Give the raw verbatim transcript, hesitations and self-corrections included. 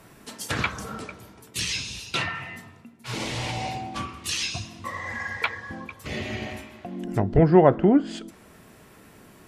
Alors, bonjour à tous.